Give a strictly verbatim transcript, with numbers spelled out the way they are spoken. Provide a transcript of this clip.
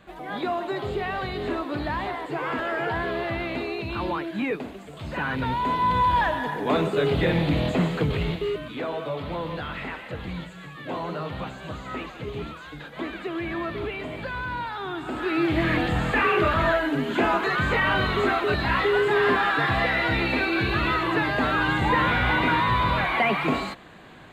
You're the challenge of a lifetime. I want you, Simon. Once again we two compete. You're the one I have to beat. One of us must face defeat. Victory will be so sweet. Simon, you're the challenge of a lifetime. Thank you.